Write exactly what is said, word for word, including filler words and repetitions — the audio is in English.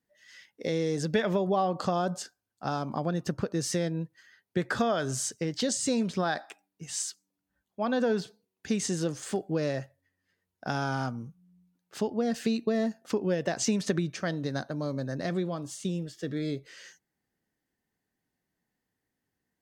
is a bit of a wild card. Um, I wanted to put this in because it just seems like it's one of those pieces of footwear, um, footwear, feetwear, footwear that seems to be trending at the moment, and everyone seems to be